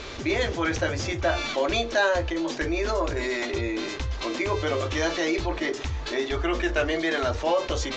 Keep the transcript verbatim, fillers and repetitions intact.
Bien, por esta visita bonita que hemos tenido eh, contigo, pero quédate ahí porque eh, yo creo que también vienen las fotos y